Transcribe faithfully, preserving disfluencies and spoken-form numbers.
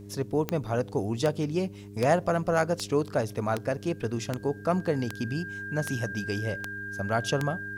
इस रिपोर्ट में भारत को ऊर्जा के लिए गैर परंपरागत स्रोत का इस्तेमाल करके प्रदूषण को कम करने की भी नसीहत दी गई है। सम्राट शर्मा।